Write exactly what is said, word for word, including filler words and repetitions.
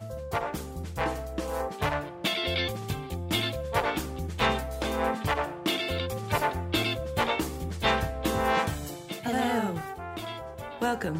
Hello. Welcome